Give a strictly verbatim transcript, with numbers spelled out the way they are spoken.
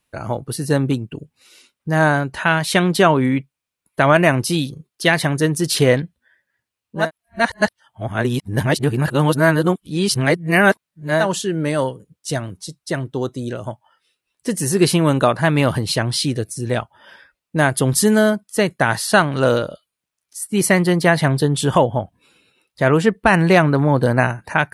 然后不是真病毒。那它相较于打完两剂加强针之前，那那那我还里那还就那跟我那都一醒来那那倒是没有讲降多低了齁。这只是个新闻稿，它没有很详细的资料。那总之呢，在打上了第三针加强针之后齁，假如是半量的莫德纳，它